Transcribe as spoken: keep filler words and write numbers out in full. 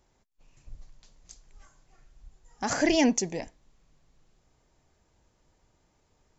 а хрен тебе